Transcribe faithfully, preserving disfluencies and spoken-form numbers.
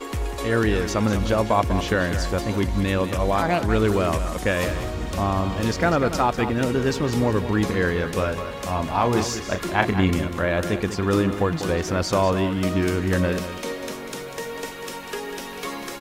There he is. I'm going to jump off insurance because I think we've nailed a lot really well. Okay. Um, and it's kind of a topic, you know, this was more of a brief area, but um, I always like academia, right? I think it's a really important space, and I saw that you do here in the